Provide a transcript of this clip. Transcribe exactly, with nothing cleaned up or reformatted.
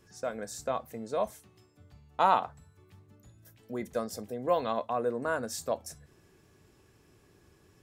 So I'm going to start things off. Ah, we've done something wrong. Our, our little man has stopped